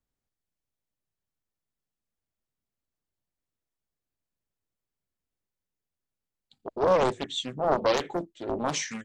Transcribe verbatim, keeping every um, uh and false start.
Ouais, effectivement. Bah écoute, euh, moi je suis